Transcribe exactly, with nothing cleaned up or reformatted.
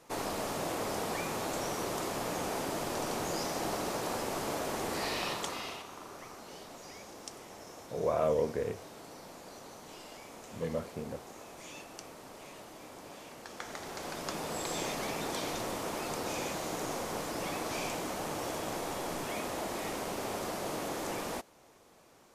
Wow, ok. Me imagino.